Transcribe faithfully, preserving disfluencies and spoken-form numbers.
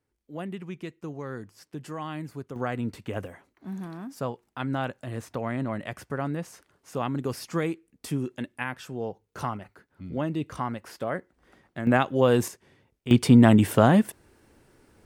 when did we get the words, the drawings with the writing together? Mm-hmm. So I'm not a historian or an expert on this, so I'm going to go straight to an actual comic. Mm. When did comics start? And that was eighteen ninety-five.